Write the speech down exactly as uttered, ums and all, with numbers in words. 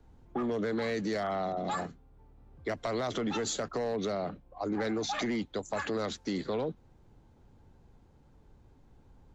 uno dei media che ha parlato di questa cosa a livello scritto, ho fatto un articolo